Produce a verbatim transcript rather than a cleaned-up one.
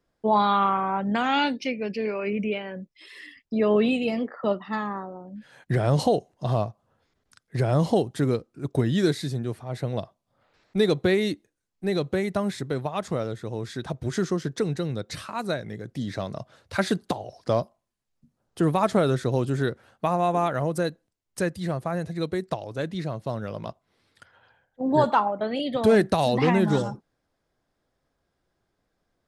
哇，那这个就有一点，有一点可怕了。然后啊，然后这个诡异的事情就发生了。那个碑，那个碑当时被挖出来的时候是，它不是说是正正的插在那个地上的，它是倒的，就是挖出来的时候就是挖挖挖，然后在在地上发现它这个碑倒在地上放着了嘛。卧倒的那对，种姿倒的态吗？那种。